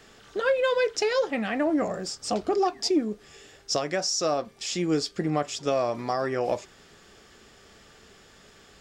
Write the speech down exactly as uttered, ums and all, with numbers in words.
Now you know my tail, and I know yours, so good luck to you. So I guess uh, she was pretty much the Mario of...